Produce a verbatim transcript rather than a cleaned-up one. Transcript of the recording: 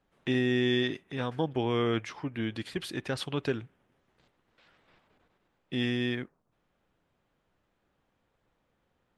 et, et un membre euh, du coup de, des Crips était à son hôtel. Et